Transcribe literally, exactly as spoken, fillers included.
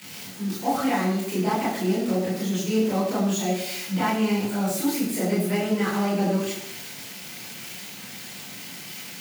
ochrániť tie dáta klientov, pretože vždy je to o tom, že dane sú síce vec verejná, ale iba do